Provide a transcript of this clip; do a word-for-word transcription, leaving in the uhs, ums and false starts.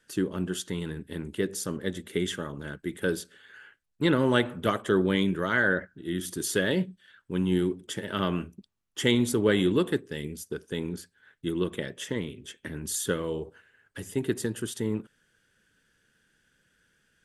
to understand and, and get some education around that, because, you know, like Doctor Wayne Dyer used to say, when you ch um, change the way you look at things, the things you look at change. And so I think it's interesting.